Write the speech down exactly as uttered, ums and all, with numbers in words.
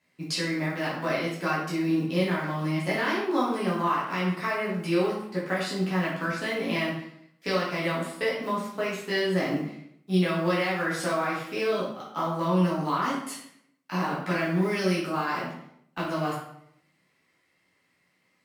To remember that what is God doing in our loneliness. And I am lonely a lot. I'm kind of deal with depression kind of person and feel like I don't fit most places and, you know, whatever. So I feel alone a lot, uh, but I'm really glad of the last